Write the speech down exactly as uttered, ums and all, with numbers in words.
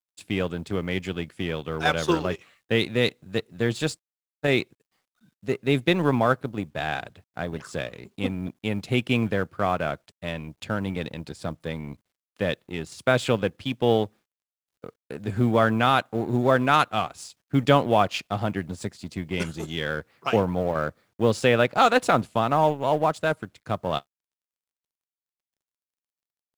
field into a major league field or whatever. Absolutely. Like they, they, they, there's just they, they, they've been remarkably bad, I would say, in in taking their product and turning it into something that is special, that people who are not who are not us, who don't watch one hundred sixty-two games a year right. or more, will say like, "Oh, that sounds fun. I'll I'll watch that for a couple of